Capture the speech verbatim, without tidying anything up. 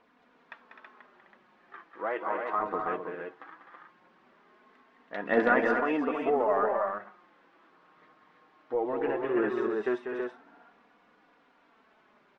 right on top of it. And as I explained before, what we're going to do is just, just